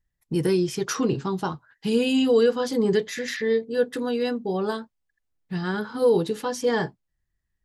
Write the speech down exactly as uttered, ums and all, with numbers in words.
你的一些处理方法。嘿，我又发现你的知识又这么渊博了。然后我就发现，